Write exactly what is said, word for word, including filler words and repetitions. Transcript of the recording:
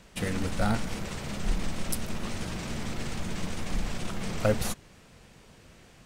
Traded with that. I